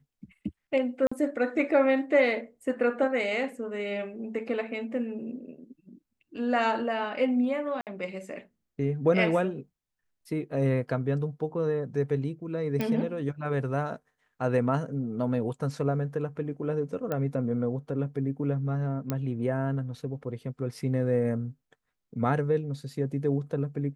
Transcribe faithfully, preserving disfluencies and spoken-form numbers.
Entonces, prácticamente se trata de eso, de, de que la gente, mm, la, la, el miedo a envejecer. Sí, bueno, Eso. igual, sí, eh, cambiando un poco de, de película y de género, Ujú. yo la verdad, además, no me gustan solamente las películas de terror, a mí también me gustan las películas más, más livianas, no sé, pues por ejemplo el cine de mm, Marvel, no sé si a ti te gustan las películas